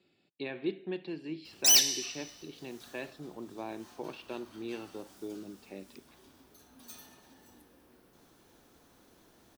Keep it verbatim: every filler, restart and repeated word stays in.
Er widmete sich seinen geschäftlichen Interessen und war im Vorstand mehrerer Firmen tätig.